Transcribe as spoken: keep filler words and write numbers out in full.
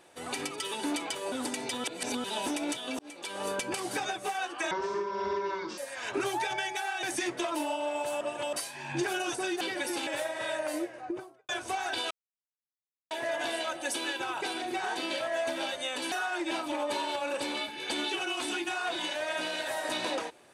Nunca me falte, nunca me engañes sin tu amor. Yo no soy quien que soy. Nunca me falte, nunca me faltes, nena. Nunca me engañes, nadie amor.